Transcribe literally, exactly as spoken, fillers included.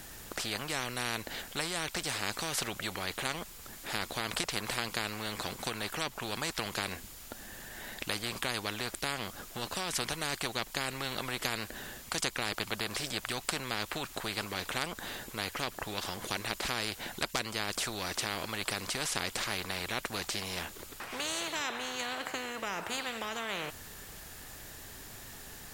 เถียงยาวนานและยากที่จะหาข้อสรุปอยู่บ่อยครั้งหากความคิดเห็นทางการเมืองของคนในครอบครัวไม่ตรงกันและยิ่งใกล้วันเลือกตั้งหัวข้อสนทนาเกี่ยวกับการเมืองอเมริกันก็จะกลายเป็นประเด็นที่หยิบยกขึ้นมาพูดคุยกันบ่อยครั้งในครอบครัวของขวัญหัดไทยและปัญญาชัวชาวอเมริกันเชื้อสายไทยในรัฐเวอร์จิเนียมีค่ะมีเยอะคือแบบพี่เป็นมอดเรท